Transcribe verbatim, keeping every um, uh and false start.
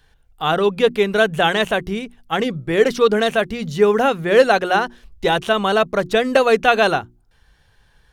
आरोग्य केंद्रात जाण्यासाठी आणि बेड शोधण्यासाठी जेवढा वेळ लागला त्याचा मला प्रचंड वैताग आला.